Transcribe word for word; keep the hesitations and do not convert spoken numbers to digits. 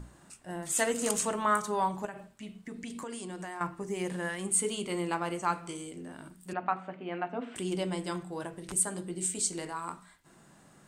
Uh, se avete un formato ancora più, più piccolino da poter inserire nella varietà del, della pasta che gli andate a offrire, meglio ancora, perché essendo più difficile da